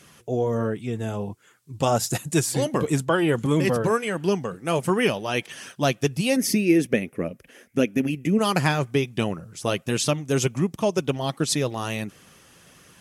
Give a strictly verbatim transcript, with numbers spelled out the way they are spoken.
or, you know, bust at this. Bloomberg. It's Bernie or Bloomberg. It's Bernie or Bloomberg. No, for real. Like, like the D N C is bankrupt. Like, we do not have big donors. Like, there's some, there's a group called the Democracy Alliance.